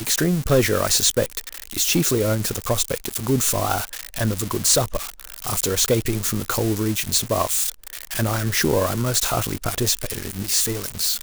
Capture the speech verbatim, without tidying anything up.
Extreme pleasure, I suspect, is chiefly owing to the prospect of a good fire and of a good supper, after escaping from the cold regions above, and I am sure I most heartily participated in these feelings.